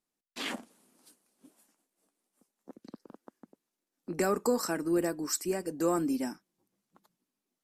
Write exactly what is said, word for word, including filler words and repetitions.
Gaurko jarduera guztiak doan dira.